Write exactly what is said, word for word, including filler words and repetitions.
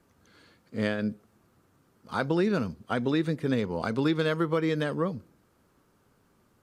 And I believe in him. I believe in Knebel. I believe in everybody in that room.